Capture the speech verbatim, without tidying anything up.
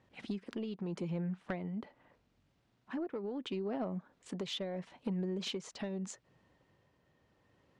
If you could lead me to him, friend, I would reward you well, said the sheriff in malicious tones.